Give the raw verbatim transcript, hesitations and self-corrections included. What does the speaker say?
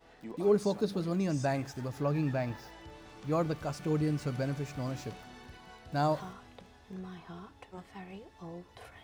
The old focus was only on banks. They were flogging banks. You're the custodians for beneficial ownership. Now, heart and my heart are very old friends.